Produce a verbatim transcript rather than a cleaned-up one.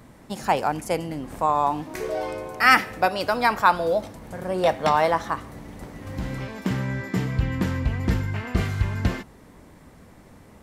มีไข่ออนเซ็นหนึ่งฟองอ่ะบะหมี่ต้มยำขาหมูเรียบร้อยแล้วค่ะ